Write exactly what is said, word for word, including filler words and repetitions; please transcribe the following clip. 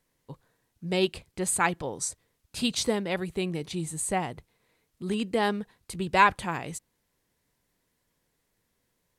Make disciples. Teach them everything that Jesus said. Lead them to be baptized.